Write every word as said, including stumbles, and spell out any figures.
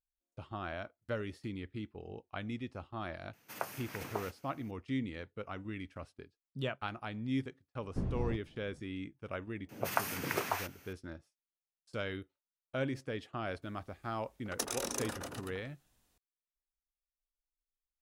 to hire very senior people. I needed to hire people who are slightly more junior, but I really trusted. Yeah. And I knew that could tell the story of Sharesy, that I really trusted them to represent the business. So early stage hires, no matter how, you know, what stage of career,